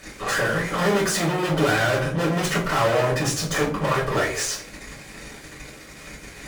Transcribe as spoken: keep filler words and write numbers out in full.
I am exceedingly glad that Mister Powell is to take my place.